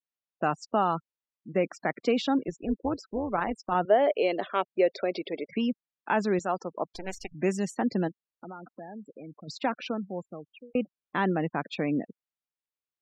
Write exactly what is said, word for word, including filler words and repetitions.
thus far. The expectation is imports will rise further in half-year twenty twenty-three as a result of optimistic business sentiment among firms in construction, wholesale trade, and manufacturing.